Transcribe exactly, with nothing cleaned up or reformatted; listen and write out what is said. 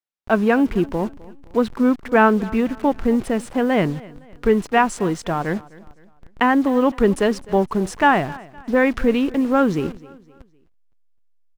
of young people was grouped round the beautiful Princess Helene, Prince Vasily's daughter, and the little Princess Bolkonskaya, very pretty and rosy.